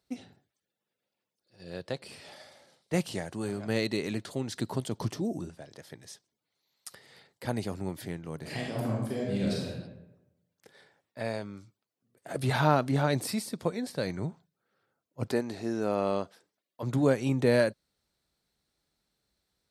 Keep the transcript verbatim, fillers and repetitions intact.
Uh, Dæk. Dæk, ja. Du er jo ja. med i det elektroniske kunst- og kulturudvalg, der findes. Kann ich auch nur empfehlen, Leute. Kann ich auch nur empfehlen. Ja. Um, vi, har, vi har en sidste på Insta endnu, og den hedder, om du er en, der